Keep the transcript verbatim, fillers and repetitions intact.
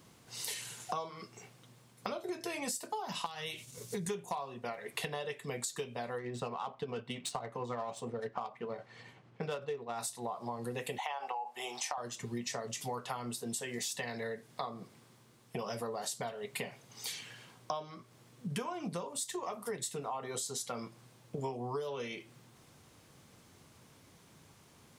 Um, another good thing is to buy a high, good quality battery. Kinetic makes good batteries. Um, Optima Deep Cycles are also very popular, and uh, they last a lot longer. They can handle being charged or recharged more times than, say, your standard, um, you know, Everlast battery can. Um, doing those two upgrades to an audio system will really